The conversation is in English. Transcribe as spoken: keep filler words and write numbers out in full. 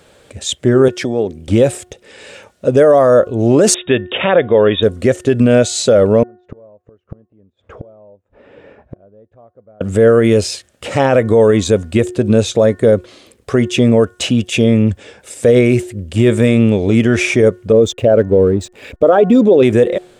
spiritual gift. There are listed categories of giftedness. Uh, Romans twelve, First Corinthians twelve. Uh, they talk about various categories of giftedness like uh, preaching or teaching, faith, giving, leadership, those categories. But I do believe that